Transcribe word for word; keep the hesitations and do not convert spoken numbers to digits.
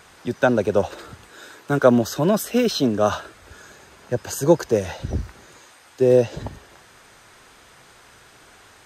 言ったんだけど、なんかもうその精神がやっぱすごくて、で